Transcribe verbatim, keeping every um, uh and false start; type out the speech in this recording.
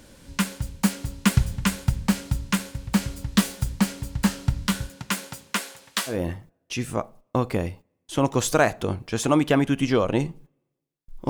Va bene, ci fa... Ok, sono costretto, cioè se no mi chiami tutti i giorni?